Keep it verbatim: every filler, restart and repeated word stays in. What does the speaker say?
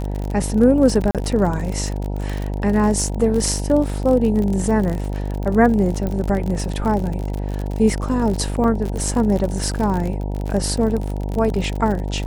as the moon was about to rise, and as there was still floating in the zenith a remnant of the brightness of twilight, these clouds formed at the summit of the sky a sort of whitish arch,